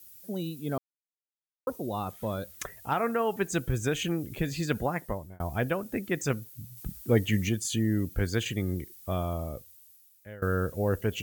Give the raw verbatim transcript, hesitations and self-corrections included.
you know, worth a lot, but I don't know if it's a position because he's a black belt now. I don't think it's a like jiu-jitsu positioning uh, error, or if it's